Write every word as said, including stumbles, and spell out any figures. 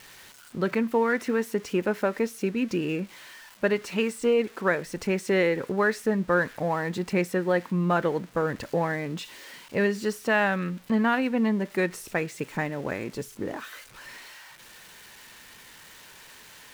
Looking forward to a sativa-focused C B D, but it tasted gross. It tasted worse than burnt orange. It tasted like muddled burnt orange. It was just, um, and not even in the good spicy kind of way, just blech.